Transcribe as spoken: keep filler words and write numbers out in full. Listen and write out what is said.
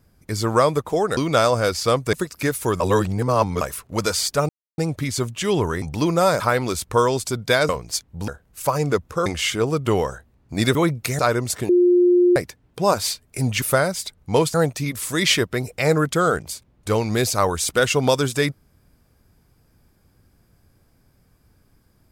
is around the corner. Blue Nile has something perfect gift for the alluring mom life with a stunning piece of jewelry. Blue Nile, timeless pearls to dazzles. Find the pearl she'll adore. Need to avoid items can right. Plus, enjoy fast, most guaranteed free shipping and returns. Don't miss our special Mother's Day.